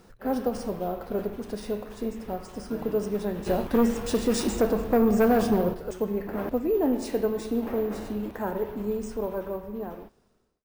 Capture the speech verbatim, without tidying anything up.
Każda osoba, która dopuszcza się okrucieństwa w stosunku do zwierzęcia, która jest przecież istotą w pełni zależną od człowieka, powinna mieć świadomość nieuchronności kary i jej surowego wymiaru.